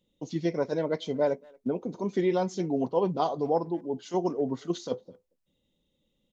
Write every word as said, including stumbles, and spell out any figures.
وفي فكره تانيه ما جاتش في بالك، ان ممكن تكون فريلانسنج ومرتبط بعقد برضه وبشغل وبفلوس ثابته.